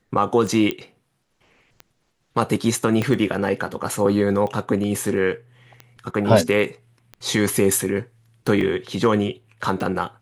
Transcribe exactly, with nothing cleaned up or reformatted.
まあ誤字、まあテキストに不備がないかとかそういうのを確認する、確認はい。して修正するという非常に簡単な